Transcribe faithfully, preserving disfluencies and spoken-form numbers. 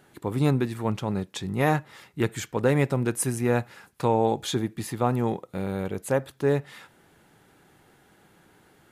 powinien być włączony czy nie. Jak już podejmie tą decyzję, to przy wypisywaniu recepty